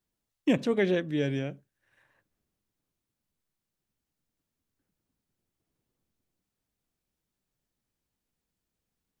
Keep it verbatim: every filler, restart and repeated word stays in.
Ya çok acayip bir yer ya.